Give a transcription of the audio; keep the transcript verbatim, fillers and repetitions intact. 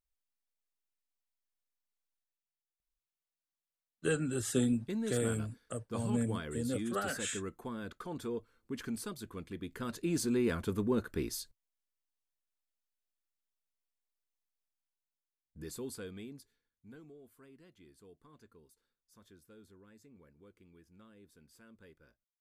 Then the thing In this manner, the hot wire is used flash. to set the required contour, which can subsequently be cut easily out of the workpiece. This also means no more frayed edges or particles, such as those arising when working with knives and sandpaper.